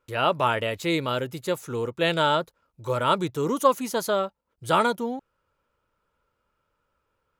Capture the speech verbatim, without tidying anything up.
ह्या भाड्याचे इमारतीच्या फ्लोर प्लॅनांत घरा भितरूच ऑफिस आसा, जाणा तूं?